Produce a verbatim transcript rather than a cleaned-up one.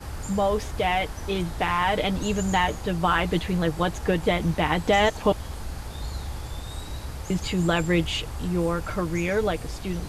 most debt is bad, and even that divide between like what's good debt and bad debt is to leverage your career like a student